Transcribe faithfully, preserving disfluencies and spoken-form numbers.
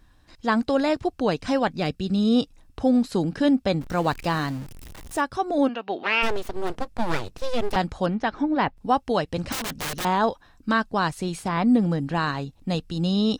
หลังตัวเลขผู้ป่วยไข้หวัดใหญ่ปีนี้พุ่งสูงขึ้นเป็นประวัติการจากข้อมูลระบุว่ามีจำนวนผู้ป่วยที่ยืนยันผลจากห้องแลบว่าป่วยเป็นไข้หวัดใหญ่แล้วมากกว่า สี่แสนหนึ่งหมื่น รายในปีนี้